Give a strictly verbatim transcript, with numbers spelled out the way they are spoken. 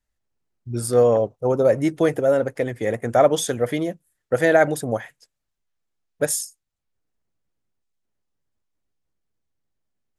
بالظبط، هو ده بقى، دي البوينت بقى اللي انا بتكلم فيها. لكن تعال بص لرافينيا. رافينيا لعب موسم واحد بس.